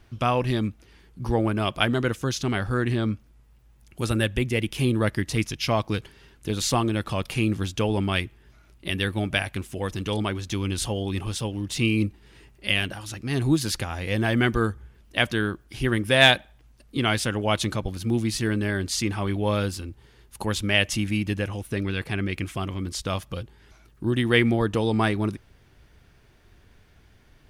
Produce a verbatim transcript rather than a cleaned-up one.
about him growing up. I remember the first time I heard him was on that Big Daddy Kane record, Taste of Chocolate. There's a song in there called Kane versus Dolomite, and they're going back and forth, and Dolomite was doing his whole, you know, his whole routine, and I was like, man, who's this guy? And I remember after hearing that, you know, I started watching a couple of his movies here and there and seeing how he was, and of course Mad T V did that whole thing where they're kind of making fun of him and stuff, but Rudy Ray Moore, Dolomite, one of the